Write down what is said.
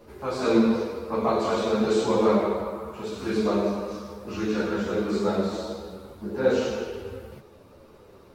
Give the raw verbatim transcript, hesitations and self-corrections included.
Czasem popatrzeć na te słowa przez pryzmat życia każdego z nas. My też